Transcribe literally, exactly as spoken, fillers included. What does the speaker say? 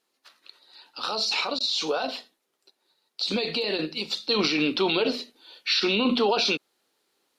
Ɣas teḥṛes teswiɛt, ttmaggaren-d ifeṭṭiwjen n tumert, cennun tuɣac n tmurt.